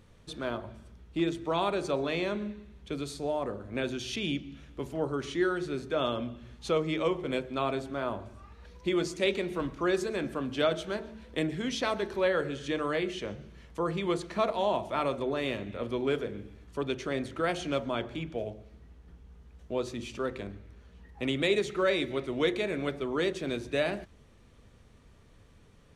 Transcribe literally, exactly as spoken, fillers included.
his mouth. He is brought as a lamb to the slaughter, and as a sheep before her shearers is dumb, so he openeth not his mouth. He was taken from prison and from judgment, and who shall declare his generation? For he was cut off out of the land of the living. For the transgression of my people was he stricken. And he made his grave with the wicked and with the rich in his death,